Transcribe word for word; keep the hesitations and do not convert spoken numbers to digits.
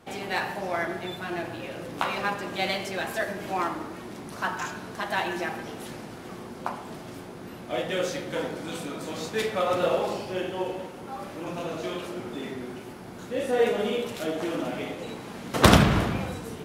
Do that form in front of you. So you have to get into a certain form, kata, kata in Japanese. 相手をしっかり崩す。そして体をしっかりとこの形を作っていく。で最後に相手を投げる。